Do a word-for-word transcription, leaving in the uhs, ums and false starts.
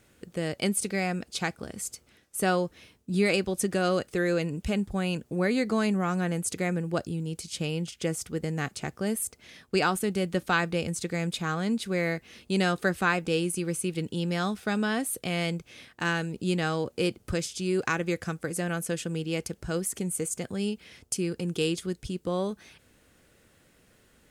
the Instagram checklist. So you're able to go through and pinpoint where you're going wrong on Instagram and what you need to change just within that checklist. We also did the five day Instagram challenge where, you know, for five days you received an email from us and, um, you know, it pushed you out of your comfort zone on social media to post consistently, to engage with people.